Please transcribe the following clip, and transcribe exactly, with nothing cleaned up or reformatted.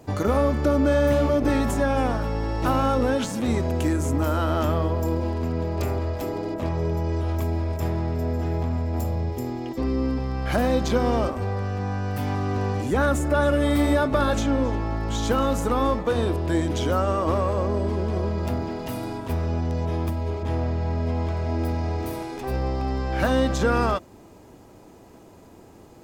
Кров то не водиться, але ж звідки знав. Гей, Джо, я старий, я бачу, що зробив ти, Джо. Гей, Джо.